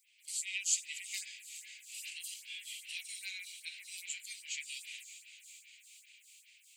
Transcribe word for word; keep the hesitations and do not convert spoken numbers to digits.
Ello significa no, no arreglar a los enfermos, sino